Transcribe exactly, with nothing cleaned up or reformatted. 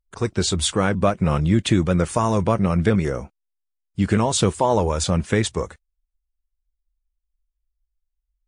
Click the subscribe button on YouTube and the follow button on Vimeo. You can also follow us on Facebook.